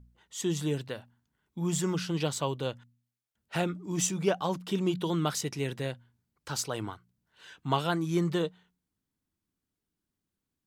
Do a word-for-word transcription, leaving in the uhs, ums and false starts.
сөзлерді, өзім үшін жасауды, һәм өсуге алып келмейтұғын мақсетлерді таслайман. Маған енді